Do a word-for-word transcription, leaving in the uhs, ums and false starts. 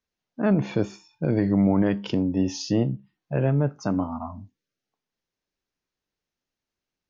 Anfet ad gmun akken deg sin alamma d tameɣra.